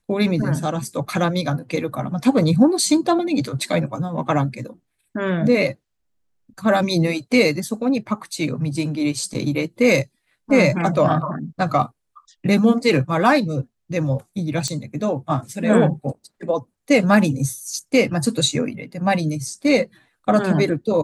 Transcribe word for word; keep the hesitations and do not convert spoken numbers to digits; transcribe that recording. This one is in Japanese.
氷水にさらすと辛みが抜けるから、まあ多分日本の新玉ねぎと近いのかなわからんけど。うん。で、辛み抜いて、で、そこにパクチーをみじん切りして入れて、で、あとは、なんか、レモン汁、まあライムでもいいらしいんだけど、まあそれをこう絞ってマリネして、まあちょっと塩入れてマリネしてから食べると、